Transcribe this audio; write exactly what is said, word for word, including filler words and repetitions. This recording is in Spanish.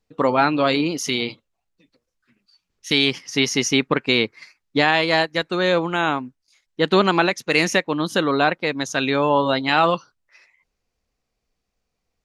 probando ahí, sí, sí, sí, sí, sí, porque ya, ya, ya tuve una, ya tuve una mala experiencia con un celular que me salió dañado.